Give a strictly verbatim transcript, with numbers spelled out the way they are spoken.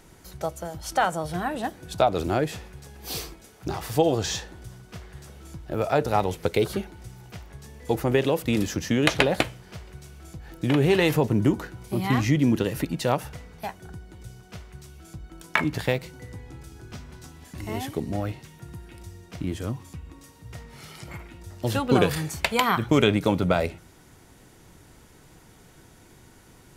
Dat uh, staat als een huis, hè? Staat als een huis. Nou, vervolgens hebben we uiteraard ons pakketje. Ook van witlof, die in de soetsuur is gelegd. Die doen we heel even op een doek, want ja. die jus die moet er even iets af. Ja. Niet te gek. Okay. Deze komt mooi. Hier zo. Onze poeder. Ja. De poeder die komt erbij.